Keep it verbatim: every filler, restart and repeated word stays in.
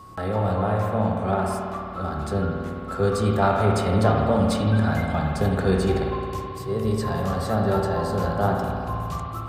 采用了 iPhone Plus 缓震科技搭配前掌动轻弹缓震科技的鞋底，采用了橡胶材质的大底。